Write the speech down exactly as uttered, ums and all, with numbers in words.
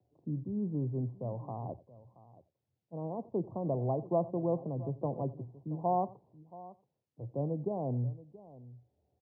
He beezes him so hot. And I actually kind of like Russell Wilson. I just don't like the Seahawks. But then again,